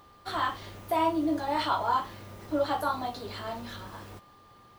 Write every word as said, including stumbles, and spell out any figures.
ค่ะแจ้งนิดนึงก็ได้ค่ะว่าคุณลูกค้าจองมากี่ท่านคะ